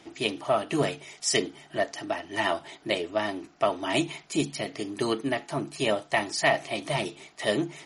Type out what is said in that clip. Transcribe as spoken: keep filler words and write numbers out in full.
เพียงพอด้วยซึ่งรัฐบาลลาวได้วางเป้าหมายที่จะดึงดูดนักท่องเที่ยวต่างชาติให้ได้ถึง